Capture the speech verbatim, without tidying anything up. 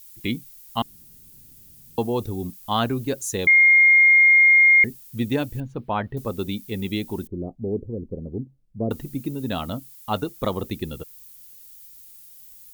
അവബോധവും ആരോഗ്യ സേവനങ്ങൾ, വിദ്യാഭ്യാസ പാഠ്യപദ്ധതി എന്നിവയെക്കുറിച്ചുള്ള ബോധവൽക്കരണവും വർദ്ധിപ്പിക്കുന്നതിനാണ് അത് പ്രവർത്തിക്കുന്നത്.